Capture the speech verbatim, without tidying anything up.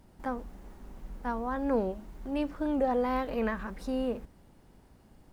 แต่แต่ว่าหนูนี่เพิ่งเดือนแรกเองนะคะพี่